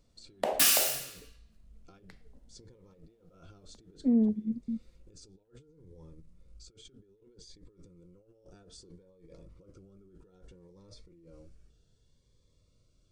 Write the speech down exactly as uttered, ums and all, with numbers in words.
to I, some kind of idea about how steep it's going mm-hmm. to be. It's larger than one, so it should be a little bit steeper than the normal absolute valley guide, like the one that we graphed in our last video.